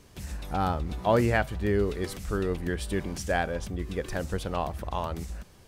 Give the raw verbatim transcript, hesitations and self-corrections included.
Um, all you have to do is prove your student status, and you can get ten percent off on